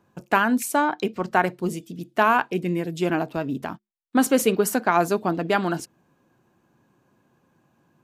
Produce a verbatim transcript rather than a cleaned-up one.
importanza e portare positività ed energia nella tua vita. Ma spesso in questo caso, quando abbiamo una